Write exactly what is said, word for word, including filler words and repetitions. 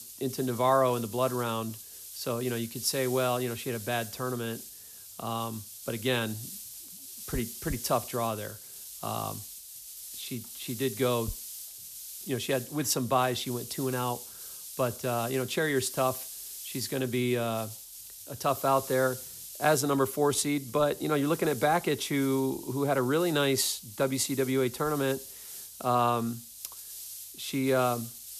into Navarro in the blood round. So, you know, you could say, well, you know, she had a bad tournament. Um, but again, pretty pretty tough draw there. Um, she she did go, you know, she had, with some buys, she went two and out. But, uh, you know, Cherrier's tough. She's going to be uh, a tough out there as a number four seed. But, you know, you're looking at Bakich, who, who had a really nice W C W A tournament. Um, she... Uh,